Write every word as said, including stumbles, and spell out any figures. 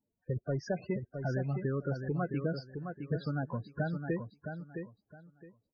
El paisaje, el paisaje además de otras además temáticas, de otras temáticas, es una constante, una constante